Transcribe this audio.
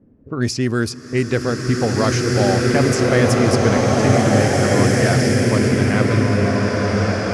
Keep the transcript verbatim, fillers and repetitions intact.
Receivers, eight different people rush the ball. Kevin Stefanski is going to continue to make everyone guess what's going to happen.